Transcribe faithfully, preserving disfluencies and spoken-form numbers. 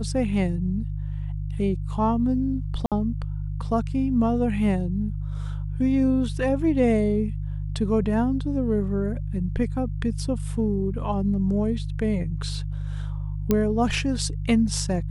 was a hen, a common, plump, clucky mother hen, who used every day to go down to the river and pick up bits of food on the moist banks, where luscious insects